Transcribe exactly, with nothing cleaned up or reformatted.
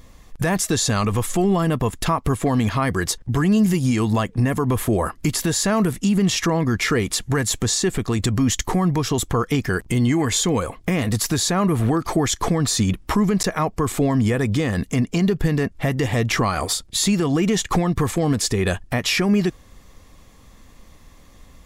That's the sound of a full lineup of top-performing hybrids bringing the yield like never before. It's the sound of even stronger traits bred specifically to boost corn bushels per acre in your soil. And it's the sound of workhorse corn seed proven to outperform yet again in independent head-to-head trials. See the latest corn performance data at show me the